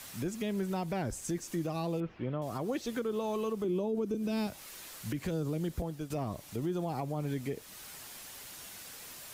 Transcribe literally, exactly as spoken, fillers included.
this game is not bad. Sixty dollars. You know, I wish it could have lowered a little bit lower than that, because let me point this out. The reason why I wanted to get